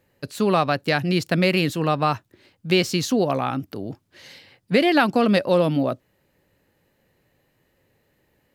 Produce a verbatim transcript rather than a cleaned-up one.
sulavat ja niistä meriin sulava vesi suolaantuu. Vedellä on kolme olomuotoa.